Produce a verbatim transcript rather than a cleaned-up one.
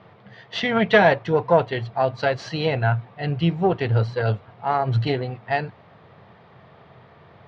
She retired to a cottage outside Siena and devoted herself almsgiving and